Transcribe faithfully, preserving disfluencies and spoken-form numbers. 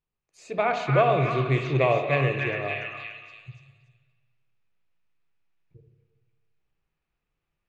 七八十磅你就可以触到干人间了。